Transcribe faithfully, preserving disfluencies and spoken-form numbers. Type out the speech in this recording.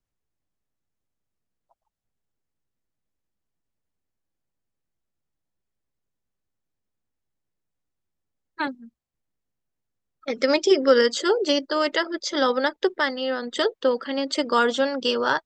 হুম হুম। হ্যাঁ, তুমি ঠিক বলেছো, যেহেতু এটা হচ্ছে লবণাক্ত পানির অঞ্চল, তো ওখানে হচ্ছে গর্জন, গেওয়া